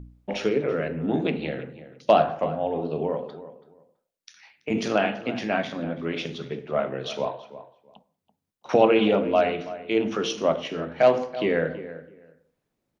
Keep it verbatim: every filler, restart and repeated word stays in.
trailer and moving here, but from all over the world. Interla- international immigration is a big driver as well. Quality of life, infrastructure, healthcare,